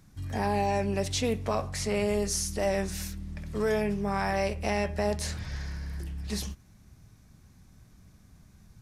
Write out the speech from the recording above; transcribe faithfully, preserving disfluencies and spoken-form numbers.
Um, they've chewed boxes, they've ruined my airbed. Just